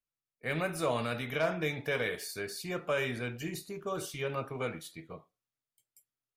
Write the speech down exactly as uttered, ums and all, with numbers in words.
È una zona di grande interesse sia paesaggistico sia naturalistico.